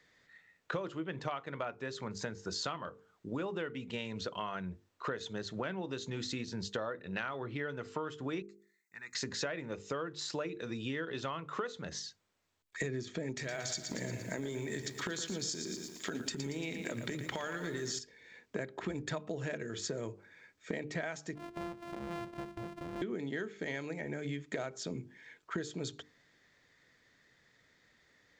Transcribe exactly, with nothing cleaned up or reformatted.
Coach, we've been talking about this one since the summer. Will there be games on Christmas? When will this new season start? And now we're here in the first week, and it's exciting. The third slate of the year is on Christmas. It is fantastic, man. I mean, it's Christmas is, for to me, a big part of it is that quintuple header. So fantastic. You and your family, I know you've got some Christmas